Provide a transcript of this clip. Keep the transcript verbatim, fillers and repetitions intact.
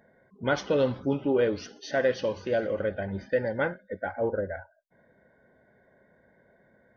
Mastodon puntu eus sare sozial horretan izena eman eta aurrera.